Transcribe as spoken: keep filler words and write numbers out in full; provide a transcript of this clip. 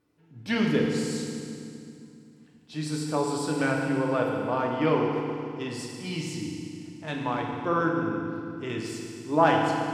Do this. Jesus tells us in Matthew eleven, my yoke is easy and my burden is light.